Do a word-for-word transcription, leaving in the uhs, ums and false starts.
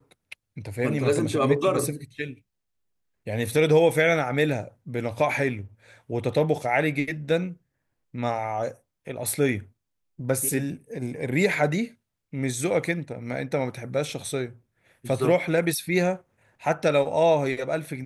انت فاهمني؟ فانت ما لازم ما تبقى شمتش بس بتجرب. تشيل. يعني افترض هو فعلا عاملها بنقاء حلو وتطابق عالي جدا مع الاصليه، بس مم. ال ال الريحه دي مش ذوقك انت، ما انت ما بتحبهاش شخصيا، بالظبط. فتروح لابس فيها. حتى لو اه هي ب ألف